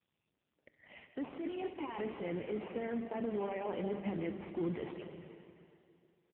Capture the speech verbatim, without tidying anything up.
The City of Pattison is served by the Royal Independent School District.